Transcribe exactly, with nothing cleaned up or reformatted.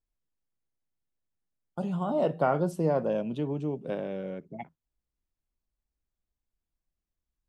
अरे हाँ यार, कागज से याद आया मुझे, वो जो अ,